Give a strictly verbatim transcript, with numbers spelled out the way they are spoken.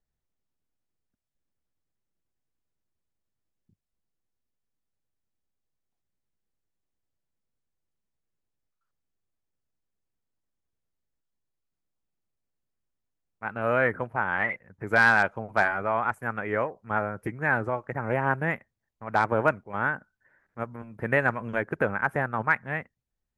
Bạn ơi, không phải, thực ra là không phải là do Arsenal nó yếu mà chính là do cái thằng Real ấy, nó đá vớ vẩn quá. Mà, thế nên là mọi người cứ tưởng là Arsenal nó mạnh ấy.